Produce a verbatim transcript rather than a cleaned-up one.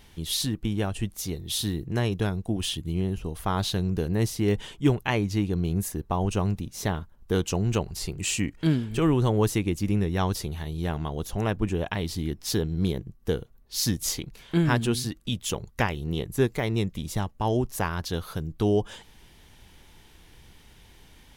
你势必要去检视那一段故事里面所发生的那些用爱这个名词包装底下的种种情绪。嗯，就如同我写给基丁的邀请函一样嘛，我从来不觉得爱是一个正面的事情，它就是一种概念，这个概念底下包杂着很多